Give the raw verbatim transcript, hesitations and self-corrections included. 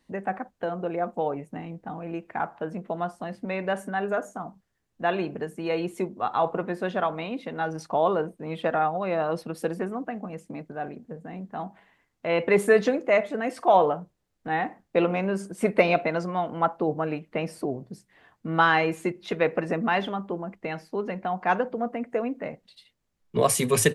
ele está captando ali a voz, né? Então, ele capta as informações por meio da sinalização da Libras. E aí, se o ao professor, geralmente, nas escolas, em geral, e, os professores, eles não têm conhecimento da Libras, né? Então, é, precisa de um intérprete na escola, né? Pelo menos se tem apenas uma, uma turma ali que tem surdos. Mas se tiver, por exemplo, mais de uma turma que tenha surdos, então cada turma tem que ter um intérprete. Nossa, e você